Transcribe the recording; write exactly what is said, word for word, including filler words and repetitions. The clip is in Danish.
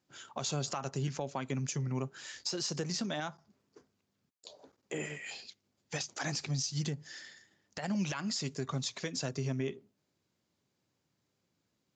og så starter det helt forfra igen om tyve minutter. Så, så der ligesom er, øh, hvad, hvordan skal man sige det, der er nogle langsigtede konsekvenser af det her med,